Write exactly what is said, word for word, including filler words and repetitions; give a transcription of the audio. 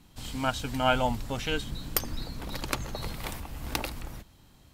Some massive nylon pushers.